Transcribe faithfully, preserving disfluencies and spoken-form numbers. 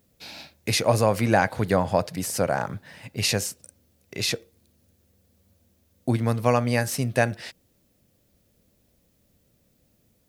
és az a világ hogyan hat vissza rám. És ez, és úgymond valamilyen szinten